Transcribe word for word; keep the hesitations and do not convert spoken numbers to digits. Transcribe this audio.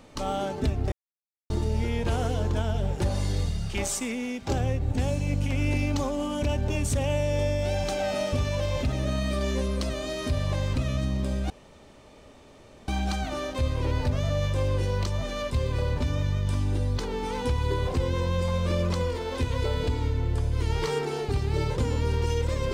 किसी पत्थर की मूरत से